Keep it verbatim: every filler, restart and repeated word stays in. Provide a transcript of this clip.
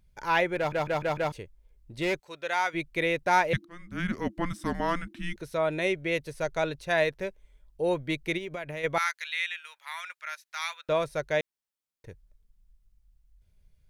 आबि रहल अछि जे खुदरा विक्रेता एखन धरि अपन सामान ठीक सँ नहि बेच सकल छथि ओ बिक्री बढ़यबाक लेल लुभाओन प्रस्ताव दऽ सकथि।